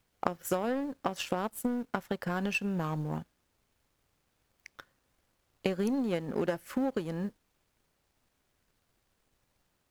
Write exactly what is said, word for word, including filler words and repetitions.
auf Säulen aus schwarzem afrikanischem Marmor. Erinien oder Furien